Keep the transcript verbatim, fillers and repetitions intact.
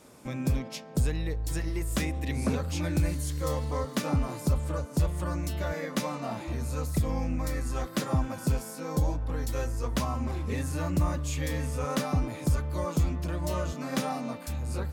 Минуч, залі, залі цей За Хмельницького Богдана, за, Фра, за Франка Івана, і за Суми, і за храми, ЗСУ прийде за вами, і за ночі, і за рани, за кожен тривожний ранок. За